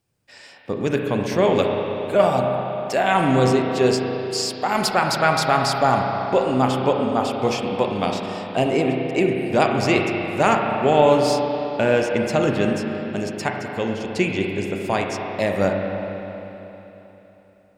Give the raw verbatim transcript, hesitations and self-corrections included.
But with a controller, god damn was it just spam, spam, spam, spam, spam, button mash, button mash, button, button mash, and it, it, that was it. That was as intelligent and as tactical and strategic as the fight ever